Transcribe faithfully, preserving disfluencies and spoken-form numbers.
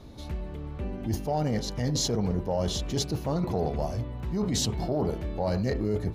With finance and settlement advice just a phone call away, you'll be supported by a network of